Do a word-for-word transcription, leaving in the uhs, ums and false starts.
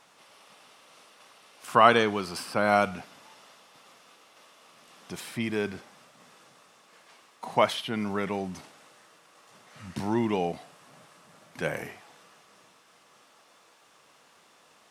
Friday was a sad, defeated, question-riddled, brutal day.